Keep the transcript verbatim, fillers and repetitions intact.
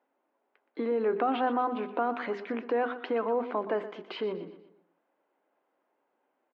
Il est le benjamin du peintre et sculpteur Piero Fantastichini.